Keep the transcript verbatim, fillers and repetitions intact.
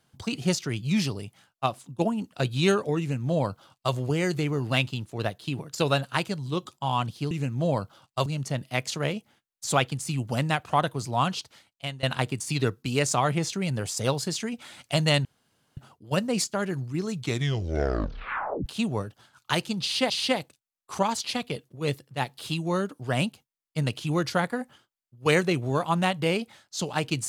complete history, usually, of going a year or even more of where they were ranking for that keyword. So then I can look on Helium even more of Helium ten X-ray, so I can see when that product was launched, and then I could see their B S R history and their sales history. And then when they started really getting a keyword, I can check, check, cross-check it with that keyword rank in the keyword tracker, where they were on that day, so I could